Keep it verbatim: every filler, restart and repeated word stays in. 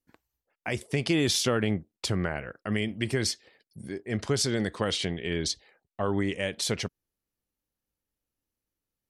I think it is starting to matter. I mean, because the implicit in the question is, are we at such a